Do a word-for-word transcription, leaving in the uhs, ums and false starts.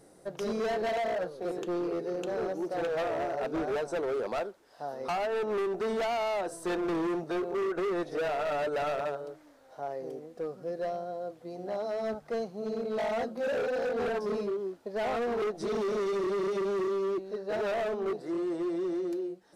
अभी रिहर्सल हुई हमारी। हाय निंदिया से नींद उड़ जाला, हाय तोहरा बिना कहीं लागे राम जी राम जी।